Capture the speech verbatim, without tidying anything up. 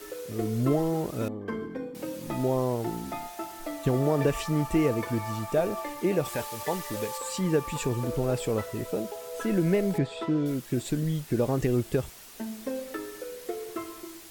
euh, moins, euh, moins, qui ont moins d'affinité avec le digital, et leur faire comprendre que bah, s'ils appuient sur ce bouton-là sur leur téléphone, c'est le même que, ce, que celui que leur interrupteur